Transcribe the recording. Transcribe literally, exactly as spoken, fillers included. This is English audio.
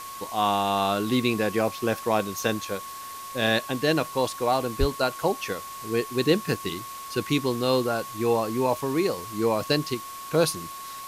are leaving their jobs left, right, and center. Uh, and then, of course, go out and build that culture with, with empathy, so people know that you are you are for real, you are an authentic person.